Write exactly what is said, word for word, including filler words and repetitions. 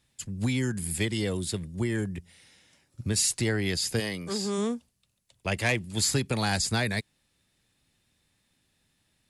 weird videos of weird, mysterious things. Mm-hmm. Like I was sleeping last night and I